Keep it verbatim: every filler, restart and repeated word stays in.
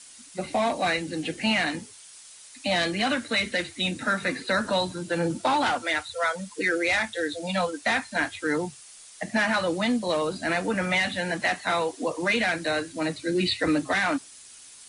the fault lines in Japan. And the other place I've seen perfect circles is in fallout maps around nuclear reactors, and we know that that's not true. That's not how the wind blows, and I wouldn't imagine that that's how what radon does when it's released from the ground.